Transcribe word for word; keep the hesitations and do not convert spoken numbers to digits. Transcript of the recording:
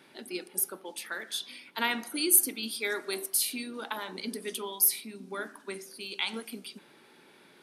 of the Episcopal Church, and I am pleased to be here with two um, individuals who work with the Anglican community